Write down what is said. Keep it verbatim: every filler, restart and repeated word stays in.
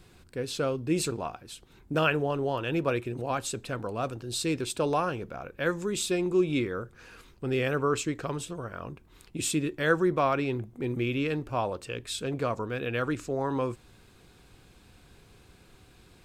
Okay, so these are lies. nine one one, anybody can watch September eleventh and see they're still lying about it. Every single year when the anniversary comes around, you see that everybody in, in media and politics and government and every form of